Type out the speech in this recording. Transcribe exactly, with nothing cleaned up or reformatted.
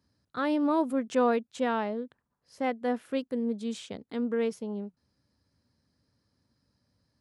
I am overjoyed, child, said the African magician, embracing him.